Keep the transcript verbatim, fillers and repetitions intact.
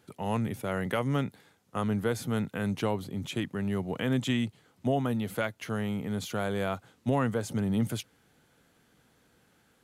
on, if they're in government, um, investment and jobs in cheap renewable energy, more manufacturing in Australia, more investment in infrastructure.